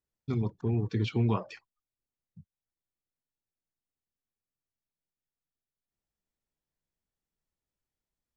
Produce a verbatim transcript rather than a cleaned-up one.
것도 되게 좋은 것 같아요.